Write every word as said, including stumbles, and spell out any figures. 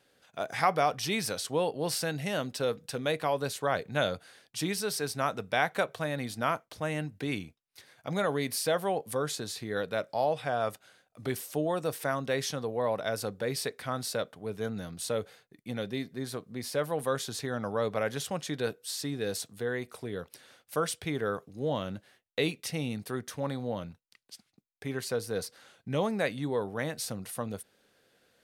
Uh, how about Jesus? We'll, we'll send him to, to make all this right. No, Jesus is not the backup plan. He's not plan B. I'm going to read several verses here that all have before the foundation of the world as a basic concept within them. So, you know, these, these will be several verses here in a row, but I just want you to see this very clear. First Peter one, eighteen through twenty-one. Peter says this, knowing that you were ransomed from the